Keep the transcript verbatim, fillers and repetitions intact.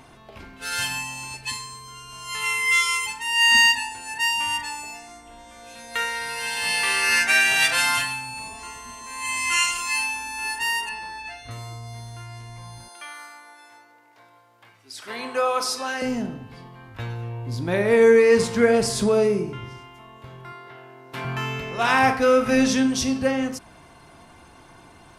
The screen door slams as Mary's dress sways. Like a vision she dances.